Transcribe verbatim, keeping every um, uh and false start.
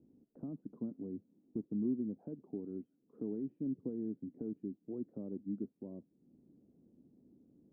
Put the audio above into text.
Consequently, with the moving of headquarters, Croatian players and coaches boycotted Yugoslav